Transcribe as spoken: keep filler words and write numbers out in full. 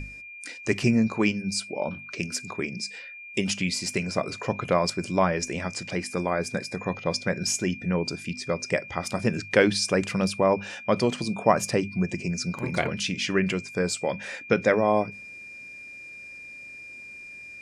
The King and Queens one, Kings and Queens, introduces things like there's crocodiles with lyres that you have to place the lyres next to the crocodiles to make them sleep in order for you to be able to get past. And I think there's ghosts later on as well. My daughter wasn't quite as taken with the Kings and Queens okay. one. She, she enjoyed the first one. But there are